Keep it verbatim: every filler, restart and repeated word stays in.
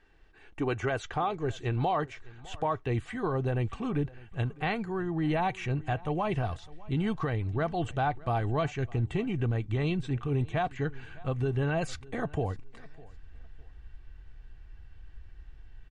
to address Congress in March sparked a furor that included an angry reaction at the White House. In Ukraine, rebels backed by Russia continued to make gains, including capture of the Donetsk airport.